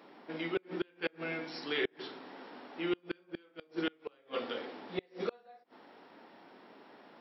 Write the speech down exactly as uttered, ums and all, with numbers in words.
And even if they're ten minutes late, even then they are considered flying on time. Yes, because